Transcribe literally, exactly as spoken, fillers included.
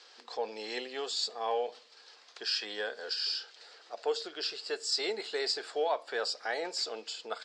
Cornelius auch geschehen ist. Apostelgeschichte zehn, ich lese vor ab Vers eins und nach